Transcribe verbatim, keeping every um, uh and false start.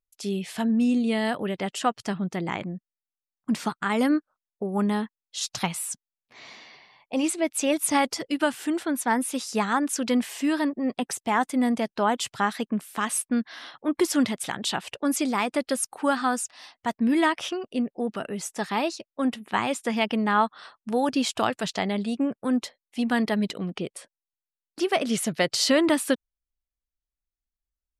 die Familie oder der Job darunter leiden. Und vor allem ohne Stress. Elisabeth zählt seit über fünfundzwanzig Jahren zu den führenden Expertinnen der deutschsprachigen Fasten- und Gesundheitslandschaft. Und sie leitet das Kurhaus Bad Mühlacken in Oberösterreich und weiß daher genau, wo die Stolpersteine liegen und wie man damit umgeht. Liebe Elisabeth, schön, dass du